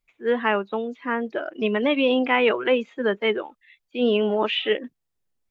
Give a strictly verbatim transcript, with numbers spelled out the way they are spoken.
司还有中餐的，你们那边应该有类似的这种经营模式。